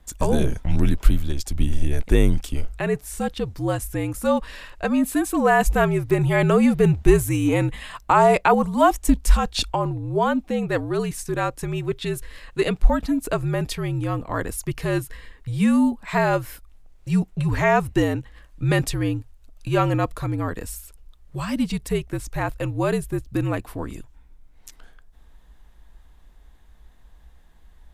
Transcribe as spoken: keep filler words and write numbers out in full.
Oh. I'm really privileged to be here. Thank you. And it's such a blessing. So, I mean, since the last time you've been here, I know you've been busy, and I, I would love to touch on one thing that really stood out to me, which is the importance of mentoring young artists, because you have you you have been mentoring young and upcoming artists. Why did you take this path, and what has this been like for you?